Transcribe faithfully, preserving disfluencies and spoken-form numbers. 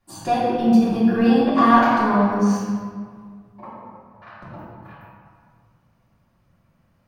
Step into the green outdoors.